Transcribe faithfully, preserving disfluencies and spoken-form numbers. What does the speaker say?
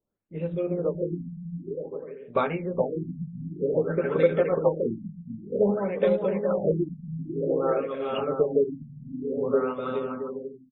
বিশেষ করে তুমি যখন বাড়ির যে খুব একটা না তখন অনেকটা